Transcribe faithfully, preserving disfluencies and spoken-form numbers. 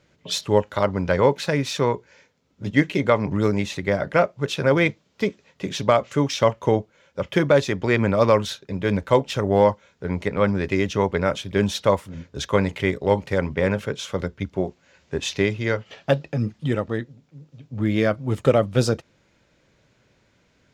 store carbon dioxide. So the U K government really needs to get a grip, which in a way take, takes it back full circle. They're too busy blaming others and doing the culture war than getting on with the day job and actually doing stuff mm. that's going to create long-term benefits for the people that stay here. And, and you know, we, we, uh, we've got a visit